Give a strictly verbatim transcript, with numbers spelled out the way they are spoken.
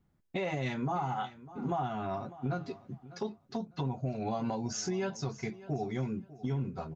ええ、まあ、まあ、なんて、ト、トットの本は、まあ、薄いやつを結構読ん、読んだの